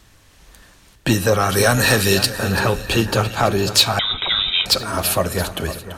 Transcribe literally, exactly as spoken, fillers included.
Bydd yr arian hefyd yn helpu darparu tai a fforddiadwy.